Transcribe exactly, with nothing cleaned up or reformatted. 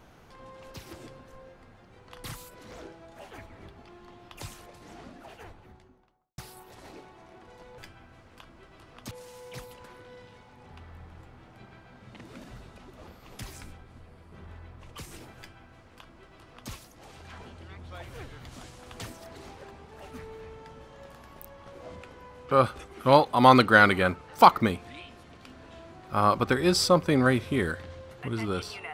Uh, well, I'm on the ground again. Fuck me. Uh, but there is something right here. What is this?